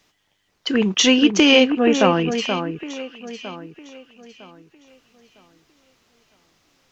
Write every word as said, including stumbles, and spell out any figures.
Dwi'n dri deg mlwydd oed.